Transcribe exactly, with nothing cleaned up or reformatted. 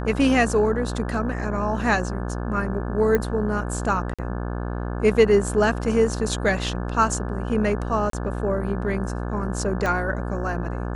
If he has orders to come at all hazards, my words will not stop him. If it is left to his discretion, possibly he may pause before he brings on so dire a calamity.